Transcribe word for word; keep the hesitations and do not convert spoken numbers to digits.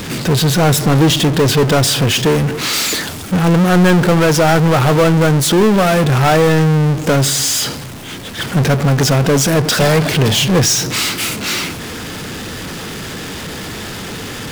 Das ist erstmal wichtig, dass wir das verstehen. Von allem anderen können wir sagen, wir wollen dann so weit heilen, dass, hat man gesagt, dass es erträglich ist.